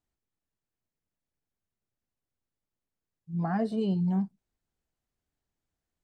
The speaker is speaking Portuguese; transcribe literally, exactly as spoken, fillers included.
Imagino.